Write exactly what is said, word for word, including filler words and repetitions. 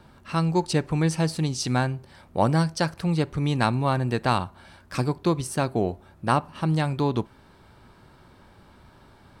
한국 제품을 살 수는 있지만 워낙 짝퉁 제품이 난무하는 데다 가격도 비싸고 납 함량도 높